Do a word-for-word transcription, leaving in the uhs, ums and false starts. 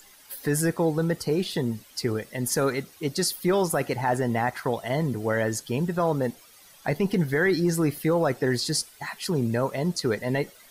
physical limitation to it. And so it, it just feels like it has a natural end, whereas game development, I think, can very easily feel like there's just actually no end to it. And I,